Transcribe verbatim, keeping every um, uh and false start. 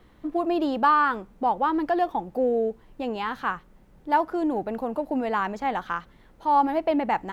พูดไม่ดีบ้างบอกว่ามันก็เรื่องของกูอย่างเงี้ยค่ะแล้วคือหนูเป็นคนควบคุมเวลาไม่ใช่เหรอคะพอมันไม่เป็นไปแบบ